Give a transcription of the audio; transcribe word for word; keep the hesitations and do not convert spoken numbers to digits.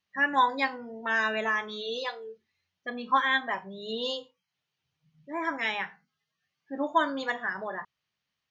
ถ้าน้องยังมาเวลานี้ยังจะมีข้ออ้างแบบนี้ให้ทำไงอ่ะคือทุกคนมีปัญหาหมดอ่ะ